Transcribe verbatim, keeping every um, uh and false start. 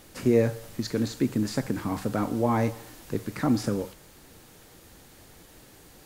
here, who's going to speak in the second half about why they've become so